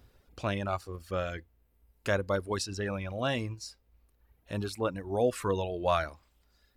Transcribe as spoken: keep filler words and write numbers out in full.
playing off of uh, Guided by Voices Alien Lanes and just letting it roll for a little while.